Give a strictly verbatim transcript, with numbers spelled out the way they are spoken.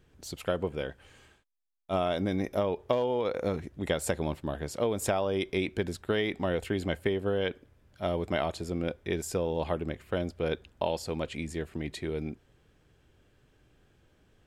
subscribe over there. Uh, and then, oh, oh, uh, we got a second one from Marcus. Oh, and Sally, eight bit is great. Mario three is my favorite. Uh, with my autism, it is still a little hard to make friends, but also much easier for me too. And